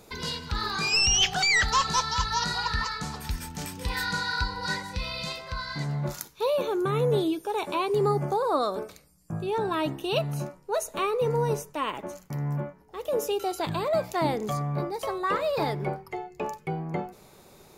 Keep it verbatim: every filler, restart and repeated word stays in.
Hey Hermione, you got an animal book. Do you like it? What animal is that? I can see there's an elephant and there's a lion.